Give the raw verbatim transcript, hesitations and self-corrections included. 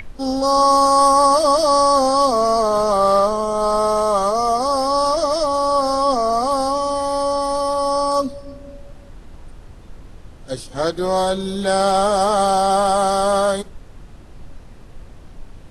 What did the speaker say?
الله أشهد أن لا